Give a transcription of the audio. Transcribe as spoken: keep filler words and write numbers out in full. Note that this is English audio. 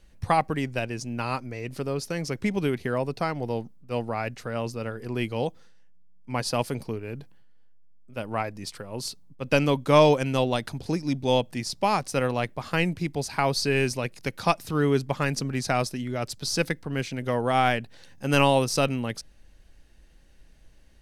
property that is not made for those things. Like people do it here all the time. Well, they'll they'll ride trails that are illegal, myself included, that ride these trails. But then they'll go and they'll like completely blow up these spots that are like behind people's houses. Like the cut through is behind somebody's house that you got specific permission to go ride. And then all of a sudden, like